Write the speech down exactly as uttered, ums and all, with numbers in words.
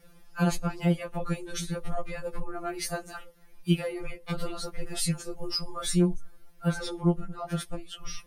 A Espanya hi ha poca indústria pròpia de programari estàndard i gairebé totes les aplicacions de consum massiu es desenvolupen en altres països.